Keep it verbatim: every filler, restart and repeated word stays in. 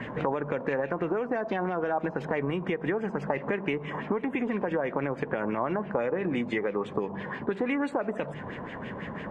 Cover करते रहता हूँ। तो जरूर से आज चैनल में अगर आपने सब्सक्राइब नहीं किया तो जरूर से सब्सक्राइब करके नोटिफिकेशन का जो आइकॉन है उसे टर्न ऑन कर लीजिएगा दोस्तों। तो चलिए दोस्तों अभी सब